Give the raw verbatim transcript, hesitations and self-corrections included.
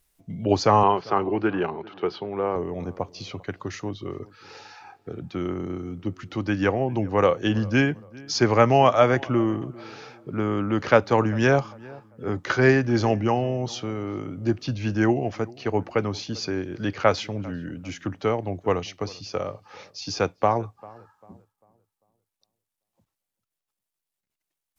Bon, c'est un, c'est un gros délire. Hein. De toute façon, là, euh, on est parti sur quelque chose euh, de, de plutôt délirant. Donc voilà. Et l'idée, c'est vraiment avec le, le, le créateur lumière, euh, créer des ambiances, euh, des petites vidéos en fait qui reprennent aussi ces, les créations du, du sculpteur. Donc voilà. Je sais pas si ça, si ça te parle.